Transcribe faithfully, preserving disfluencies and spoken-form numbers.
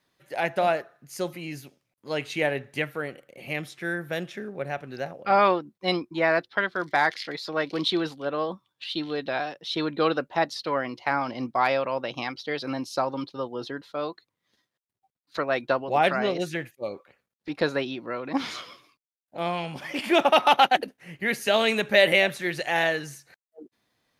I thought Sylphie's like she had a different hamster venture. What happened to that one? Oh, and yeah, that's part of her backstory. So like when she was little, she would uh, she would go to the pet store in town and buy out all the hamsters and then sell them to the lizard folk for like double Why the price. Why the lizard folk? Because they eat rodents. Oh my god! You're selling the pet hamsters as